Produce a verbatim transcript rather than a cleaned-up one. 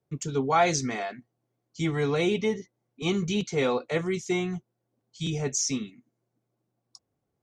to the wise man, he related in detail everything he had seen.